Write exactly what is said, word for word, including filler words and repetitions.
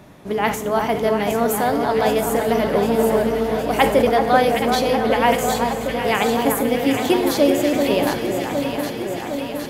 بالعكس الواحد لما يوصل الله ييسر له الأمور، وحتى إذا ضايق من شيء بالعكس يعني يحس إن في كل شيء يصير خيره.